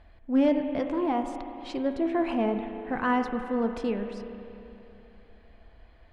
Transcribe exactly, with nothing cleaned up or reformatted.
When, at last, she lifted her head, her eyes were full of tears.